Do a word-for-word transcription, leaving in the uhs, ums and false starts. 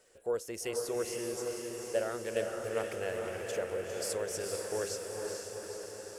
Of course, they say sources that aren't going to, they're not going to you know, extrapolate to sources, of course.